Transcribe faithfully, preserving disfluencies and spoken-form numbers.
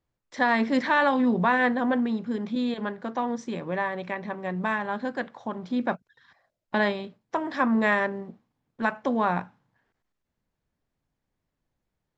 ใช่คือถ้าเราอยู่บ้านถ้ามันมีพื้นที่มันก็ต้องเสียเวลาในการทำงานบ้านแล้วถ้าเกิดคนที่แบบอะไรต้องทำงานรัดตัว